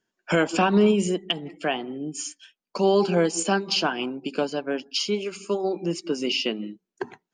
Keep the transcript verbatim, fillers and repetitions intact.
Her family and friends called her "Sunshine" because of her cheerful disposition.